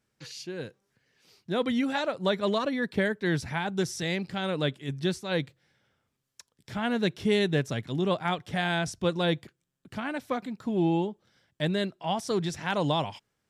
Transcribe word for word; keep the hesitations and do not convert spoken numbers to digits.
Shit. No, but you had a, like a lot of your characters had the same kind of like it just like kind of the kid that's like a little outcast, but like kind of fucking cool. And then also just had a lot of